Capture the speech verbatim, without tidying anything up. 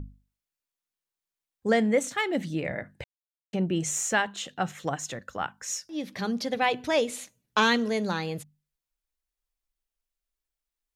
Lynn, this time of year can be such a flusterclux. You've come to the right place. I'm Lynn Lyons.